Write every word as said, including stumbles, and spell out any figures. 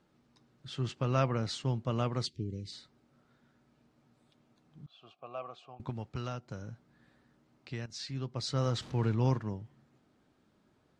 Sus palabras son palabras puras. Sus palabras son como plata que han sido pasadas por el horno.